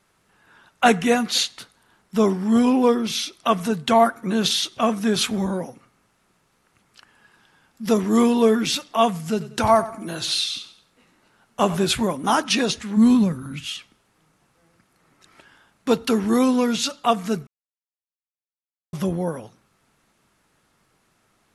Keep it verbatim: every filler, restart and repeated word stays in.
against the rulers of the darkness of this world. The rulers of the darkness of this world. Not just rulers, but the rulers of the, of the world.